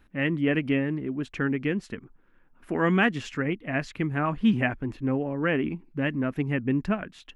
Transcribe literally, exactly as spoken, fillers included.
and yet again it was turned against him. For a magistrate asked him how he happened to know already that nothing had been touched.